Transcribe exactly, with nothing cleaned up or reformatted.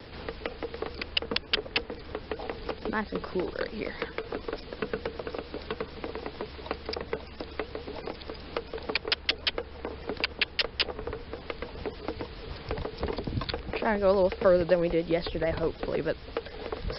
Nice and cool right here. Trying to go a little further than we did yesterday, hopefully, but